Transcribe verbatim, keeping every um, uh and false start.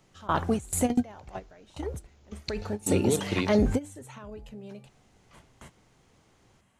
heart. We send out vibrations and frequencies, and this is how we communicate.